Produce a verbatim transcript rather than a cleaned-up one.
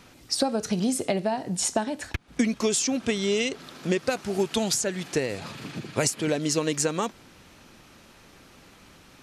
soit votre église, elle va disparaître. Une caution payée, mais pas pour autant salutaire. Reste la mise en examen